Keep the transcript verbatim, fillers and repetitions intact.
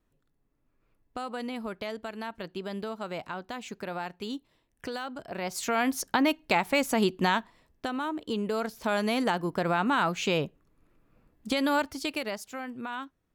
Pub અને hotel પરના પ્રતિબંધો હવે આવતા શુક્રવારથી ક્લબ, રેસ્ટોરન્ટ્સ અને કેફે સહિતના તમામ ઇન્ડોર સ્થળને લાગુ કરવામાં આવશે. જેનો અર્થ છે કે રેસ્ટોરન્ટમાં